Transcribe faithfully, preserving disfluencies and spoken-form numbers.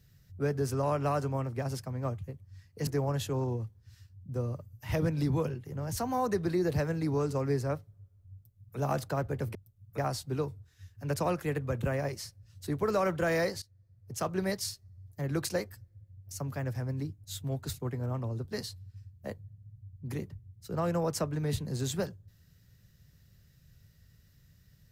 where there's a large, large amount of gases coming out, right? If they want to show the heavenly world, you know, and somehow they believe that heavenly worlds always have a large carpet of gas below, and that's all created by dry ice. So you put a lot of dry ice, it sublimates, and it looks like some kind of heavenly smoke is floating around all the place, right? Great. So now you know what sublimation is as well.